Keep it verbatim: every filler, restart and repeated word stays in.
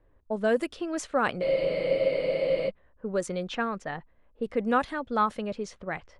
Although the king was frightened, who was an enchanter, he could not help laughing at his threat.